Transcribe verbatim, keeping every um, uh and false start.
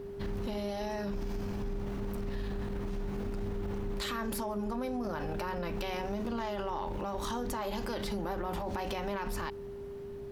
แกไทม์โซนก็ไม่เหมือนกันนะแกไม่เป็นไรหรอกเราเข้าใจถ้าเกิดถึงแบบเราโทรไปแกไม่รับสาย